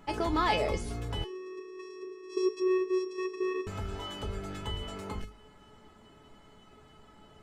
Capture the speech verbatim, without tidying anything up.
Michael Myers.